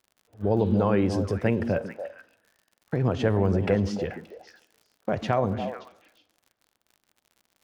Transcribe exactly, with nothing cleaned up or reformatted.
wall of noise, and to think that pretty much everyone's against you. Quite a challenge.